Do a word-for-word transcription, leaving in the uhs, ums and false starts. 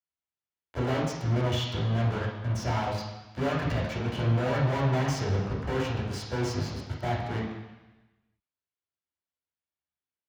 The lens diminished in number and size. The architecture became more and more massive in proportion to the spaces of the factory.